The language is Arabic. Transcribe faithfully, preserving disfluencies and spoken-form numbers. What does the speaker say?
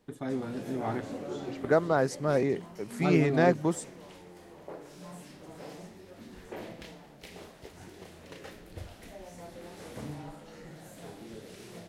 ايوه ايوه عارفها. مش مجمع اسمها ايه في ايوه هناك، ايوه بص.